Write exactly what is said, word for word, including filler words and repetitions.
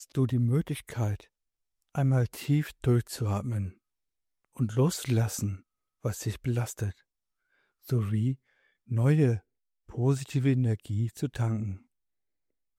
hast du die Möglichkeit, einmal tief durchzuatmen und loszulassen, was dich belastet, sowie neue positive Energie zu tanken.